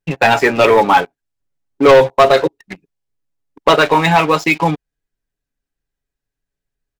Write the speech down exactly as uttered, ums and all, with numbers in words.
están haciendo algo mal. Los patacones, patacón es algo así como